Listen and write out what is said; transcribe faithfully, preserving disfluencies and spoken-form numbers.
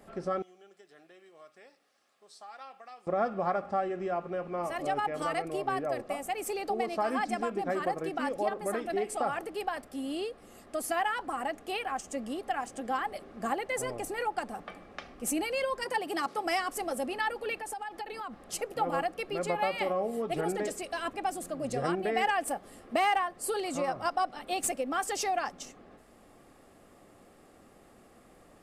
किसान यूनियन के झंडे भी वहाँ थे, तो सारा बड़ा वृहद भारत था। यदि आपने अपना सर जब आप भारत की बात करते हैं सर, इसीलिए तो मैंने कहा जब आपने भारत की बात की, आपने सांप्रदायिक सौहार्द की बात की, तो सर आप भारत के राष्ट्रगीत राष्ट्रगान गा लेते सर। किसने रोका था? किसी ने नहीं रोका था। लेकिन आप तो, मैं आपसे मजहबी नारों को लेकर सवाल कर रही हूँ, आप छिप तो भारत के पीछे रहे हैं, लेकिन उसने आपके पास उसका कोई जवाब नहीं। बहरहाल सर, बहरहाल सुन लीजिए अब अब एक सेकेंड, मास्टर शिवराज